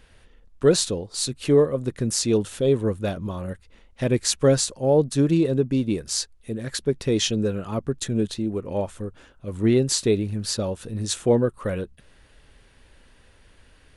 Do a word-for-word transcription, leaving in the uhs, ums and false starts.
Bristol, secure of the concealed favor of that monarch, had expressed all duty and obedience, in expectation that an opportunity would offer of reinstating himself in his former credit